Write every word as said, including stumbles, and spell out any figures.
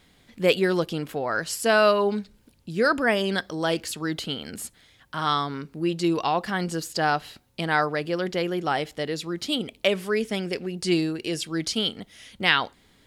that you're looking for. So your brain likes routines. Um, we do all kinds of stuff in our regular daily life that is routine. Everything that we do is routine. Now,